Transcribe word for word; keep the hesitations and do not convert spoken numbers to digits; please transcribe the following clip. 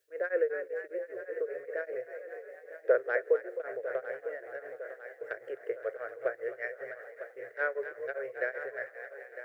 ไม่ได้เลยในชีวิตอยู่ที่ตัวเองไม่ได้เลยแต่หลายคนที่มาบอกว่าไอ้เนี่ยนั่นภาษาอังกฤษเก่งกว่าตอนอนุบาลเยอะแยะใช่ไหมกินข้าวก็กินข้าวเองได้ใช่ไหม